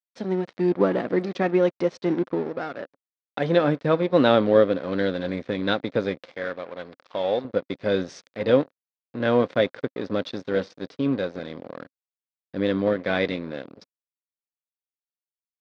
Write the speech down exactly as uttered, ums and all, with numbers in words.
something with food, whatever? Do you try to be, like, distant and cool about it? I you know, I tell people now I'm more of an owner than anything, not because I care about what I'm called, but because I don't know if I cook as much as the rest of the team does anymore. I mean, I'm more guiding them.